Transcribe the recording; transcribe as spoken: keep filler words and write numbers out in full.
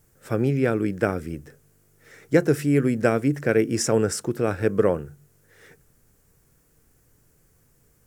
Familia lui David. Iată fiii lui David care i s-au născut la Hebron.